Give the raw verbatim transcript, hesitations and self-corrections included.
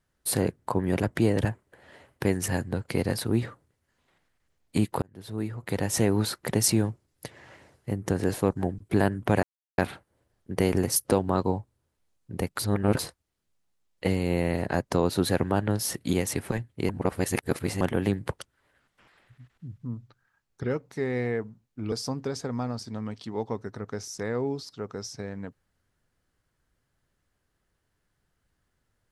se comió la piedra pensando que era su hijo. Y cuando su hijo, que era Zeus, creció, entonces formó un plan para sacar del estómago de Exonors eh, a todos sus hermanos y así fue. Y el profesor que fuese al Olimpo. Ujú. Creo que lo- son tres hermanos, si no me equivoco, que creo que es Zeus, creo que es eh,